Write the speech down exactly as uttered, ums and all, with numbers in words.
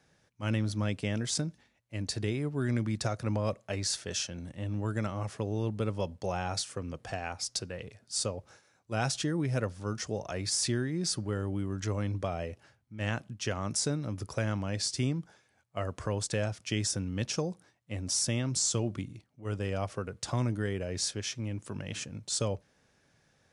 My name is Mike Anderson, and today we're going to be talking about ice fishing, and we're going to offer a little bit of a blast from the past today. So last year we had a virtual ice series where we were joined by Matt Johnson of the Clam Ice team, our pro staff Jason Mitchell, and Sam Sobey, where they offered a ton of great ice fishing information. So